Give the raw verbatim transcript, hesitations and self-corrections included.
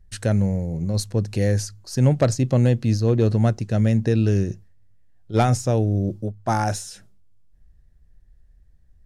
buscar no nosso podcast. Se não participa no episódio, automaticamente ele lança o, o passe